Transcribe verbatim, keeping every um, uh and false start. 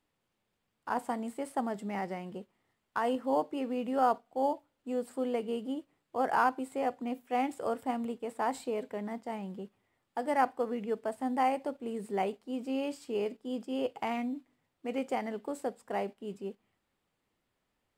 आसानी से समझ में आ जाएंगे। आई होप ये वीडियो आपको यूज़फुल लगेगी और आप इसे अपने फ्रेंड्स और फैमिली के साथ शेयर करना चाहेंगे। अगर आपको वीडियो पसंद आए तो प्लीज़ लाइक कीजिए, शेयर कीजिए एंड मेरे चैनल को सब्सक्राइब कीजिए।